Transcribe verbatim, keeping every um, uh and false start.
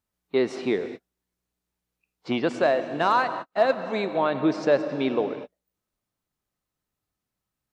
is here. Jesus said, not everyone who says to me, Lord.